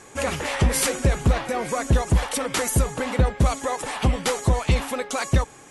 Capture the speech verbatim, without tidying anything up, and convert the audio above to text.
I'ma shake that block down, rock out, turn the bass up, bring it out, pop out. I'ma work all ink from the clock out.